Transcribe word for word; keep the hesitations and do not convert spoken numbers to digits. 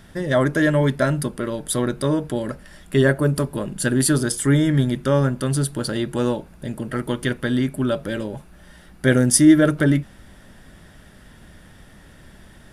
Eh, ahorita ya no voy tanto, pero sobre todo por que ya cuento con servicios de streaming y todo, entonces pues ahí puedo encontrar cualquier película, pero pero en sí ver películas